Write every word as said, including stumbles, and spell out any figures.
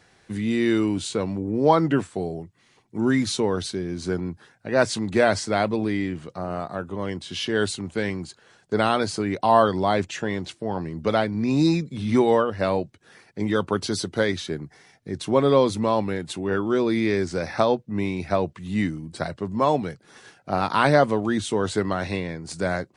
view some wonderful resources, and I got some guests that I believe uh, are going to share some things that honestly are life transforming. But I need your help and your participation. It's one of those moments where it really is a help me, help you type of moment. Uh, I have a resource in my hands that